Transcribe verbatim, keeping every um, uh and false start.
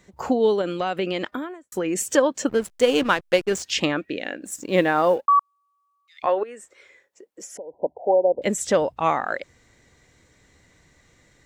cool and loving, and honestly, still to this day, my biggest champions, you know, always so supportive and still are.